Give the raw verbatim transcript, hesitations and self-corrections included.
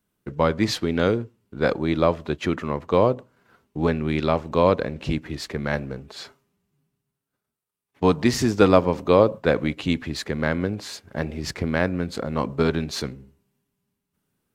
By this we know that we love the children of God, when we love God and keep His commandments. For this is the love of God, that we keep His commandments, and His commandments are not burdensome.